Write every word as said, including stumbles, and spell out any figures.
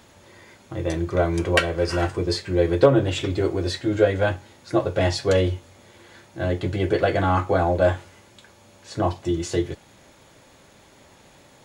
I then ground whatever's left with a screwdriver. Don't initially do it with a screwdriver, it's not the best way. Uh, it could be a bit like an arc welder, it's not the safest.